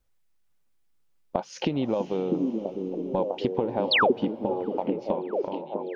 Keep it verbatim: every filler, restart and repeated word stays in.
막 스키니 러브, 뭐 people help the people 하면서 어,